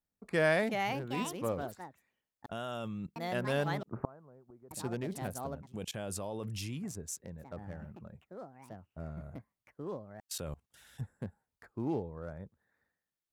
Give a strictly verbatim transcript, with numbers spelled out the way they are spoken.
Okay. Okay. These, These folks. folks. Um, and, and then finally, finally we get to the New Testament, which has all of Jesus in it, uh, apparently. Cool, right? So, uh, cool, right? So, cool, right?